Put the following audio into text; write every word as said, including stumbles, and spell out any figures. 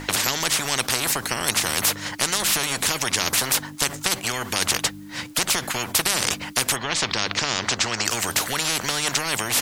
how much you want to pay for car insurance, and they'll show you coverage options that fit your budget. Get your quote today at Progressive dot com to join the over twenty-eight million drivers